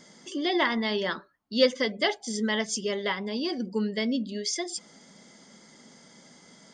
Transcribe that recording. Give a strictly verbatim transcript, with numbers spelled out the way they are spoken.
tella leɛnaya. Yal taddart tezmer ad tger leɛnaya deg umdan i d-yusan seg